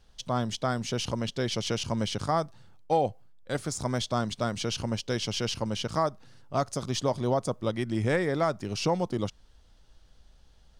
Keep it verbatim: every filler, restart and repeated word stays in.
שתיים שתיים שש חמש תשע שש חמש אחת או אפס חמש שתיים שתיים שש חמש תשע שש חמש אחת, רק צריך לשלוח לי וואטסאפ, להגיד לי, היי אלעד, תרשום אותי.